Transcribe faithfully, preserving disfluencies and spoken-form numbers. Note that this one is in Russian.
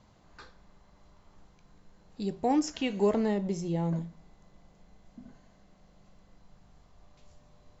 японские горные обезьяны